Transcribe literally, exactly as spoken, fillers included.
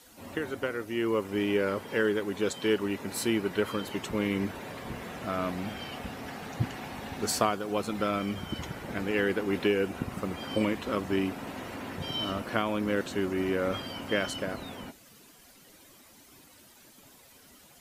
Here's a better view of the uh, area that we just did, where you can see the difference between um, the side that wasn't done and the area that we did, from the point of the uh, cowling there to the uh, gas cap.